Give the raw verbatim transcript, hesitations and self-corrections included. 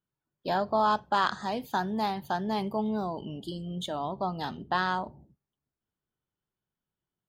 有個亞伯喺粉嶺粉嶺公路唔見左個銀包